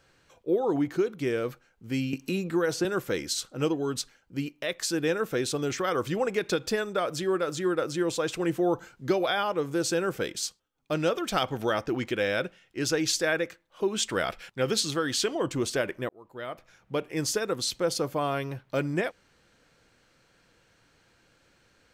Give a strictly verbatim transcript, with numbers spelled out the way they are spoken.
Or we could give the egress interface. In other words, the exit interface on this router. If you want to get to ten dot zero dot zero dot zero slash twenty-four, go out of this interface. Another type of route that we could add is a static host route. Now, this is very similar to a static network route, but instead of specifying a network,